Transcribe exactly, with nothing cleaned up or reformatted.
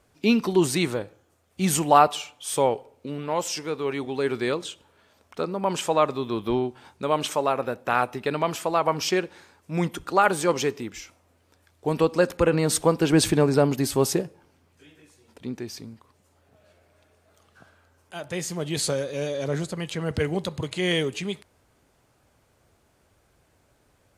inclusive isolados, só o nosso jogador e o goleiro deles. Portanto, não vamos falar do Dudu, não vamos falar da tática, não vamos falar, vamos ser muito claros e objetivos. Quanto ao Atlético Paranense, quantas vezes finalizamos, disse você? trinta e cinco. trinta e cinco. Até em cima disso, era justamente a minha pergunta, porque o time